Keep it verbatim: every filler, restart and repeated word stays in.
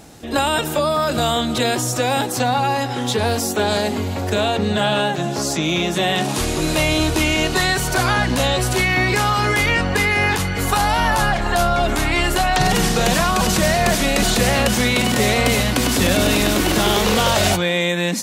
Not for long, just a time, just like another season. Maybe this time next year you'll reappear for no reason, but I'll cherish every day until you come my way. This